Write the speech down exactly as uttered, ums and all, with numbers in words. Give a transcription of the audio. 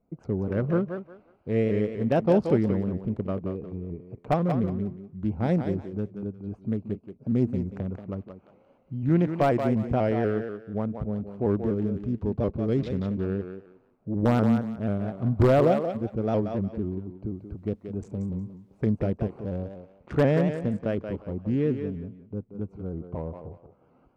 or whatever. Uh, and that's also, you know, when you think about the uh, economy behind this, that, that just make it amazing. Kind of like unify the entire one point four billion people population under one uh, umbrella that allows them to, to, to get the same same type of uh, trends, same type of ideas, and that, that's very powerful.